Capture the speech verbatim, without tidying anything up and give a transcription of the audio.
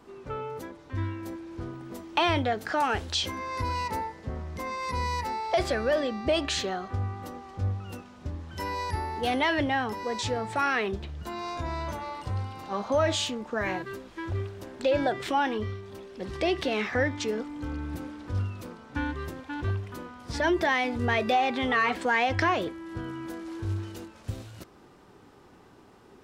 And a conch. It's a really big shell. You never know what you'll find. A horseshoe crab. They look funny, but they can't hurt you. Sometimes my dad and I fly a kite.